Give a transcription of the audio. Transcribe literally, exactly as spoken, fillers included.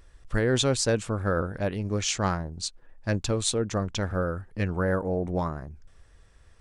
Prayers are said for her at English shrines, and toasts are drunk to her in rare old wine.